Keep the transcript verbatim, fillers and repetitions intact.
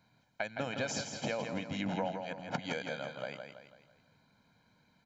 I know it just felt really wrong and weird, and I'm like,